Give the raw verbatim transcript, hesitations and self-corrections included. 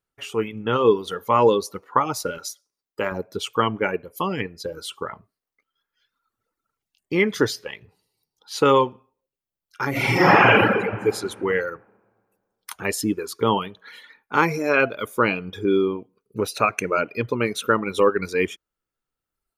actually knows or follows the process that the Scrum Guide defines as Scrum. Interesting. So I had, I think this is where I see this going. I had a friend who was talking about implementing Scrum in his organization.